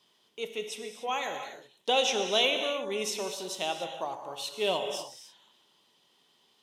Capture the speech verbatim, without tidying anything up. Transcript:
if it's required. Does your labor resources have the proper skills?